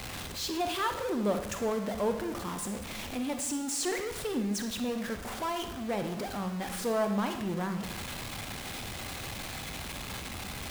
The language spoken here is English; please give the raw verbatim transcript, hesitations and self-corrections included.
She had happened to look toward the open closet and had seen certain things which made her quite ready to own that Flora might be right.